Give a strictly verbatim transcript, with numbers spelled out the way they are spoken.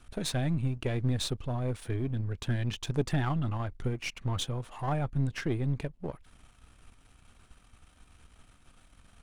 So saying, he gave me a supply of food and returned to the town, and I perched myself high up in the tree and kept watch.